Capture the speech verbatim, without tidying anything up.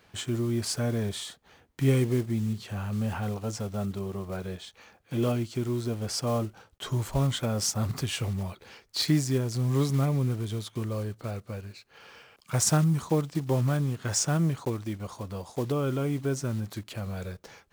روی سرش، بیای ببینی که همه حلقه زدن دور و برش. الهی که روز وصال طوفان شه از سمت شمال، چیزی از اون روز نمونه به جز گلای پرپرش. قسم میخوردی با منی، قسم میخوردی به خدا، خدا الهی بزنه تو کمرت.